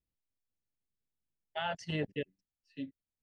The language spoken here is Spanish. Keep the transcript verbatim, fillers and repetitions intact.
Ah, sí, es cierto. Sí.